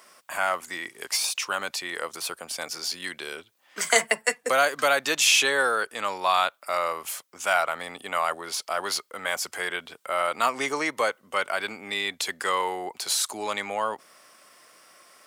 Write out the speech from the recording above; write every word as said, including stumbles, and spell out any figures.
have the extremity of the circumstances you did. but I but I did share in a lot of that. I mean, you know, I was I was emancipated, uh, not legally, but but I didn't need to go to school anymore.